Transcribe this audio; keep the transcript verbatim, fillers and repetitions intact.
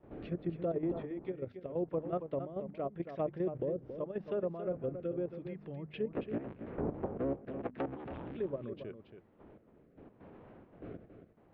મુખ્ય ચિંતા એ છે કે રસ્તાઓ પરના તમામ ટ્રાફિક સાથે બસ સમયસર અમારા ગંતવ્ય સુધી પહોંચશે કે લેવાનો છે।